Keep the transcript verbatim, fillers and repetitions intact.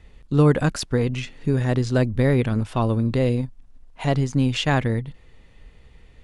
Lord Uxbridge, who had his leg buried on the following day, had his knee shattered.